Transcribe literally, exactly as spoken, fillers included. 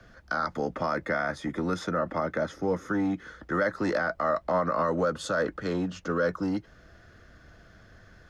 Apple Podcasts. You can listen to our podcast for free directly at our on our website page directly.